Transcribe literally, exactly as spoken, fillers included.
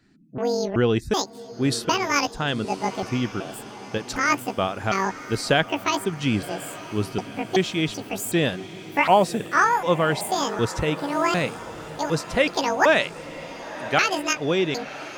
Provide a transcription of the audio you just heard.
we really think. We spent a lot of time in the book of Hebrews that talks about how the sacrifice of Jesus was the propitiation for sin. For all sin, all of our sin was taken away. It was taken away. God is not waiting